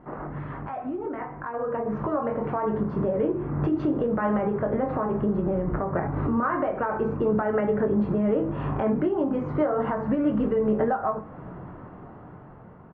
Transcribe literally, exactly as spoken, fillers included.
At UNIMEC, I work at the School of Mechatronic Engineering, teaching in Biomedical Electronic Engineering program. My background is in Biomedical Engineering, and being in this field has really given me a lot of